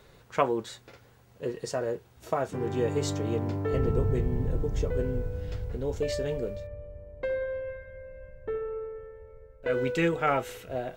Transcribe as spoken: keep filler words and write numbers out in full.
travelled, has had a five hundred year history and ended up in a bookshop in the northeast of England. Uh, we do have uh,